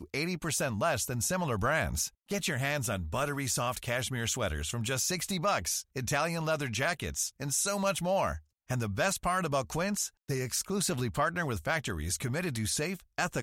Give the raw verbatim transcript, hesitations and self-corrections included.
eighty percent less than similar brands. Get your hands on buttery soft cashmere sweaters from just sixty bucks, Italian leather jackets, and so much more. And the best part about Quince, they exclusively partner with factories committed to safe, ethical,